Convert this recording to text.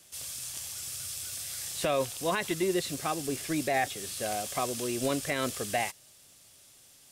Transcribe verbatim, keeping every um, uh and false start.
So we'll have to do this in probably three batches, uh, probably one pound per batch.